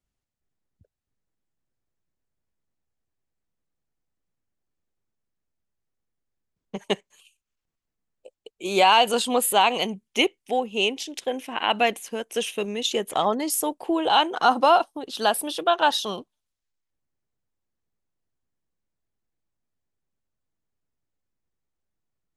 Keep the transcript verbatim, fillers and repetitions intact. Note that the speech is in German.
Ja, also ich muss sagen, ein Dip, wo Hähnchen drin verarbeitet, ist, hört sich für mich jetzt auch nicht so cool an, aber ich lasse mich überraschen.